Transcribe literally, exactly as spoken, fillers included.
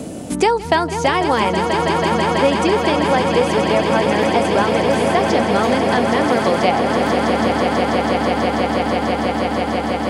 Still felt shy one. They do things like this with their partners as well. It was such a moment, a memorable day.